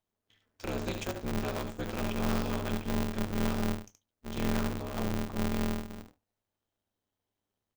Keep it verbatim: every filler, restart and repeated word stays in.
Tras dicho atentado fue trasladado al clínico privado, llegando aún con vida.